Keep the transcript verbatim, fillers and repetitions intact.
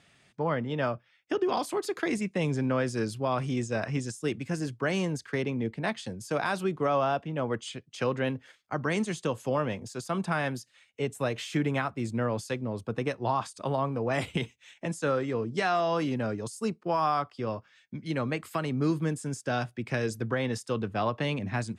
born, you know, he'll do all sorts of crazy things and noises while he's uh, he's asleep because his brain's creating new connections. So as we grow up, you know, we're ch- children, our brains are still forming. So sometimes it's like shooting out these neural signals, but they get lost along the way. And so you'll yell, you know, you'll sleepwalk, you'll, you know, make funny movements and stuff because the brain is still developing and hasn't